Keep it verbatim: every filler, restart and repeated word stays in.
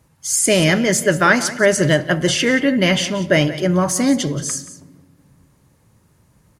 Sam is the Vice President of the Sheridan National Bank in Los Angeles.